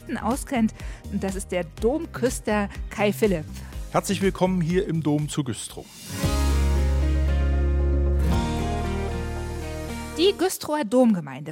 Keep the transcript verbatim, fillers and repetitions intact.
besten auskennt. Und das ist der Domküster Kai Philipp. Herzlich willkommen hier im Dom zu Güstrow. Die Güstrower Domgemeinde